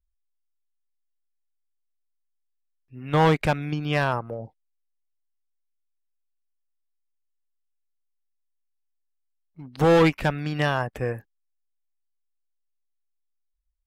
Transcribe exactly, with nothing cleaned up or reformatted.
Noi camminiamo. Voi camminate.